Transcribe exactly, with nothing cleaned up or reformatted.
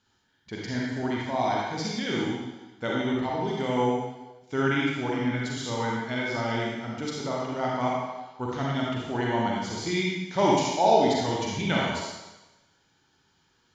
to ten forty-five, because he knew that we would probably go thirty, forty minutes or so, and as I, I'm just about to wrap up, we're coming up to forty-one minutes. So see, coach, always coaching, he knows.